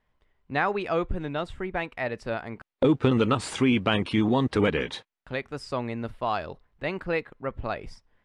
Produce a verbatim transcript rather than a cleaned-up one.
Now we open the N U S three Bank editor and open the N U S three Bank you want to edit. Click the song in the file, then click Replace.